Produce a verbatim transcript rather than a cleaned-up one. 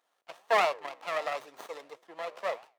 I fired my paralysing cylinder through my throat.